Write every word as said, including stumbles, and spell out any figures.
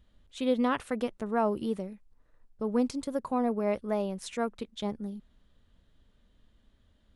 She did not forget the roe either, but went into the corner where it lay and stroked it gently.